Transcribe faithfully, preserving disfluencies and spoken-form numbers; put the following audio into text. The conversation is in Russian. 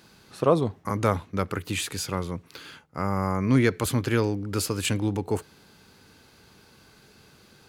Сразу? А, да, да, практически сразу. А, ну, я посмотрел достаточно глубоко в